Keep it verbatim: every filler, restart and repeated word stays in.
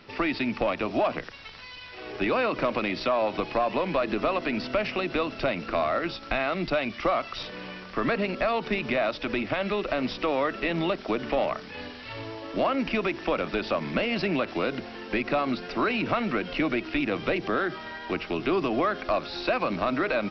freezing point of water. The oil company solved the problem by developing specially built tank cars and tank trucks, permitting L P gas to be handled and stored in liquid form. One cubic foot of this amazing liquid becomes three hundred cubic feet of vapor, which will do the work of seven hundred